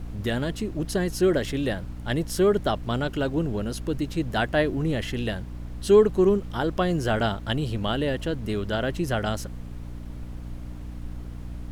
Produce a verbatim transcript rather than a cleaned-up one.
उद्यानाची उंचाय चड आशिल्ल्यान आनी चड तापमानाक लागून वनस्पतीची दाटाय उणी आशिल्ल्यान, चड करून आल्पायन झाडां आनी हिमालयाच्या देवदाराचीं झाडां आसात.